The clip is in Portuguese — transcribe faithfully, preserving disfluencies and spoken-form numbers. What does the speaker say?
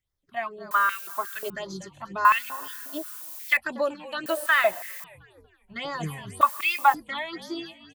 para uma oportunidade de trabalho e que acabou não dando certo, né? Assim, sofri bastante